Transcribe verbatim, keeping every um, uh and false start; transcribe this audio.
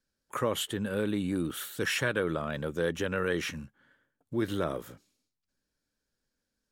crossed in early youth the shadow line of their generation with love.